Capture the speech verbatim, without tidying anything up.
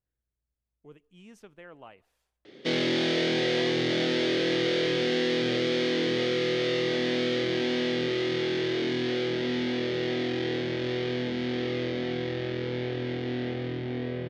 or the ease of their life.